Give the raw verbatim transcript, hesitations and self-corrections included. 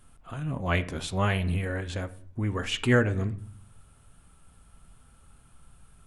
I don't like this line here, as if we were scared of them.